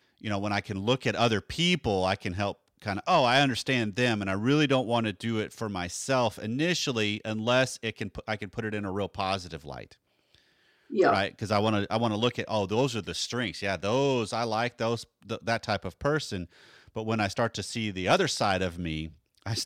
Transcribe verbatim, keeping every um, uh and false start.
you know, when I can look at other people, I can help kind of, oh, I understand them, and I really don't want to do it for myself initially, unless it can, I can put it in a real positive light. Yeah. Right. Because I want to, I want to look at, oh, those are the strengths. Yeah, those, I like those, th- that type of person. But when I start to see the other side of me, I,